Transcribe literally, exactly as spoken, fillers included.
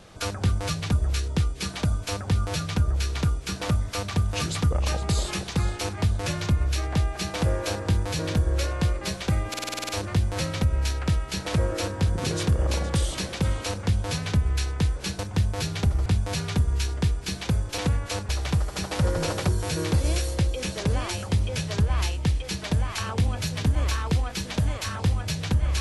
Just bounce. Just bounce.